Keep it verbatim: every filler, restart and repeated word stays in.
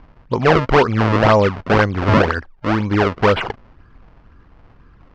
But more important than the knowledge Graham desired, wouldn't be a question.